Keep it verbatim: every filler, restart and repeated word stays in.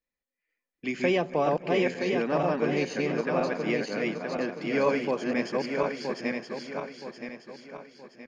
Li feia por que, si donava beneficis de l'experiència, el tio fos més escàs.